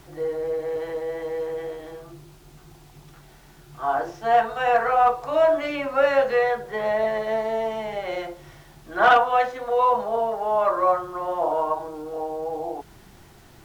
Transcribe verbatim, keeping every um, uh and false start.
семеро коней веде, на восьмому вороному.